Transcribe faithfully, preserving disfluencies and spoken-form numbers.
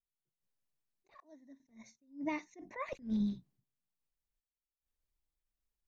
That was the first thing that surprised me.